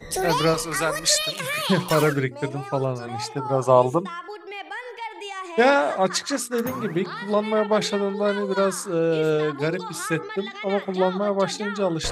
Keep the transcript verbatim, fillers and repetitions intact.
Ya biraz özenmiştim. Para biriktirdim falan hani işte biraz aldım. Ya açıkçası dediğim gibi ilk kullanmaya başladığımda hani biraz e, garip hissettim ama kullanmaya başlayınca alıştım.